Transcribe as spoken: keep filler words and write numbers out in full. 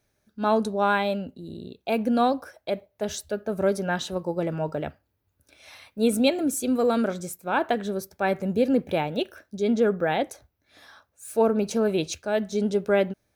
mulled wine и eggnog – это что-то вроде нашего гоголя-моголя. Неизменным символом Рождества также выступает имбирный пряник gingerbread в форме человечка gingerbread